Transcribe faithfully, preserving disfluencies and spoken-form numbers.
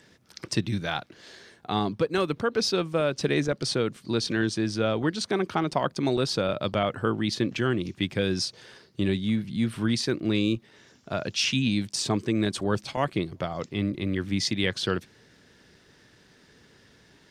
to do that. Um, but no, the purpose of uh, today's episode, listeners, is uh, we're just going to kind of talk to Melissa about her recent journey, because, you know, you've you've recently uh, achieved something that's worth talking about in, in your V C D X certification.